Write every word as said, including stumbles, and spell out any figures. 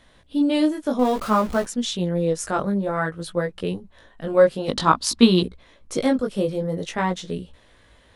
He knew that the whole complex machinery of Scotland Yard was working, and working at top speed, to implicate him in the tragedy.